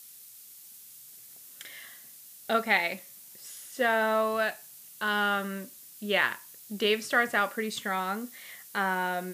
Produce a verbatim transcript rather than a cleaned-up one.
Okay, so, um, yeah, Dave starts out pretty strong, um,